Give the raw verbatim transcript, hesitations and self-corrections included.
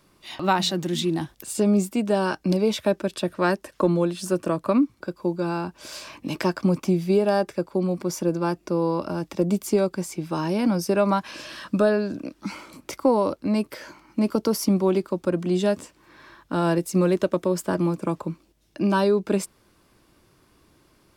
vaša družina? Se mi zdi, da ne veš, kaj pričakovati, ko moliš z otrokom, kako ga nekako motivirati, kako mu posredovati to uh, tradicijo, ki si vajen, oziroma bolj tako nek, neko to simboliko približati, uh, recimo leto pa pol staremu otroku. Naj